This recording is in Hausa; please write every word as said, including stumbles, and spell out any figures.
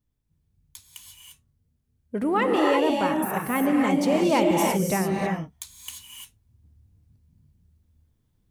Ruwa ne ya raba tsakanin Najeriya da Sudan.